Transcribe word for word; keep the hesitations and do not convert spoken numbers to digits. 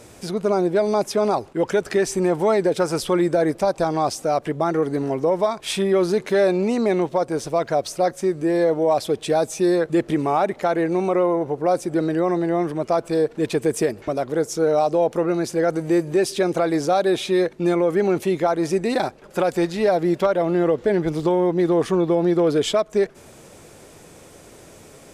Discută la nivel național. Eu cred că este nevoie de această solidaritate a noastră a primarilor din Moldova și eu zic că nimeni nu poate să facă abstracție de o asociație de primari care numără o populație de un milion, un milion jumătate de cetățeni. Dacă vreți, a doua problemă este legată de descentralizare și ne lovim în fiecare zi de ea. Strategia viitoare a Uniunii Europene pentru două mii douăzeci și unu două mii douăzeci și șapte